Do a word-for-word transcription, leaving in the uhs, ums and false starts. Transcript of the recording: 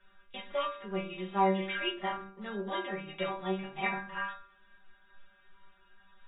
If that's the way you desire to treat them, no wonder you don't like America.